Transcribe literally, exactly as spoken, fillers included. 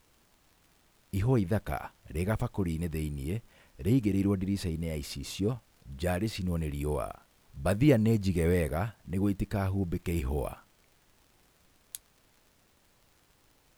Ihũa ithaka rĩ gabakũri-inĩ thĩiniĩ rĩigĩrĩirwo ndirica-inĩ ya icicio nja rĩcinwo nĩ riũa. Mbathia nĩ njige wega nĩguo itikahumbĩke ihũa.